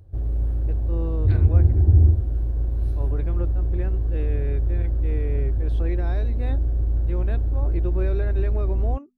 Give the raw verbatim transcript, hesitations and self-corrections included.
estos claro. lenguajes. O por ejemplo están peleando, eh, tienen que persuadir a alguien de un elfo y tú podías hablar en lengua común